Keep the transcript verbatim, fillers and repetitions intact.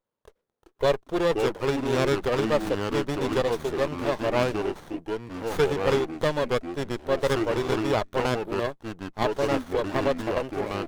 କର୍ପୂର ଯେଭଳି ନିଆଁରେ ଜଳିବା ସତ୍ତ୍ୱେ ବି ନିଜର ସୁଗନ୍ଧ ହରାଏ, ସେହିଭଳି ଉତ୍ତମ ବ୍ୟକ୍ତି ବିପଦରେ ପଡ଼ିଲେ ବି ଆପଣା ଗୁଣ ଆପଣା ସ୍ୱଭାବ ଛାଡ଼ନ୍ତି ନାହିଁ।